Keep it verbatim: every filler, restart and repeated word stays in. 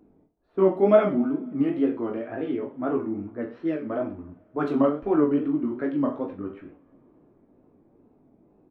Soko marambulu nie dier gode ariyo mar Olum gachiel marambulu. Boche mag polo be dudo ka gima koth dwa chwe.